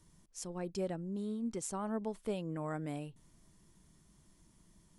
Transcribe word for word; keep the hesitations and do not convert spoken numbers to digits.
So I did a mean, dishonorable thing, Nora May.